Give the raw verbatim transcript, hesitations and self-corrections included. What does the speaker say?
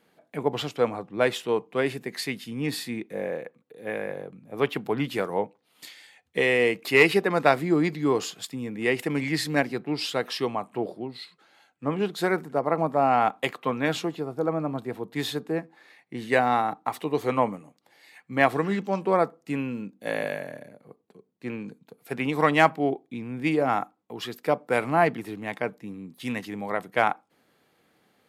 Εγώ από εσάς το έμαθα τουλάχιστον, το έχετε ξεκινήσει ε, ε, εδώ και πολύ καιρό ε, και έχετε μεταβεί ο ίδιος στην Ινδία, έχετε μιλήσει με αρκετούς αξιωματούχους. Νομίζω ότι ξέρετε τα πράγματα εκ των έσω και θα θέλαμε να μας διαφωτίσετε για αυτό το φαινόμενο. Με αφορμή λοιπόν τώρα την, ε, την φετινή χρονιά που η Ινδία ουσιαστικά περνάει πληθυσμιακά την Κίνα και δημογραφικά